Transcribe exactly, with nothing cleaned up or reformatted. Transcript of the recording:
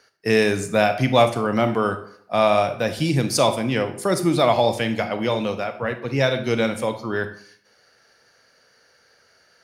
is that people have to remember uh, that he himself, and, you know, Fred Smoot's not a Hall of Fame guy. We all know that, right? But he had a good N F L career.